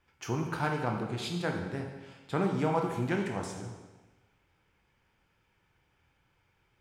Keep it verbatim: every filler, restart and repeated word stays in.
존 카니 감독의 신작인데 저는 이 영화도 굉장히 좋았어요.